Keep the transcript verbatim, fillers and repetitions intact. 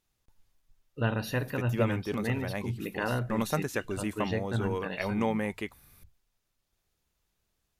La recerca da effettivamente non sapevo neanche chi fosse. Nonostante sia così famoso, è un nome che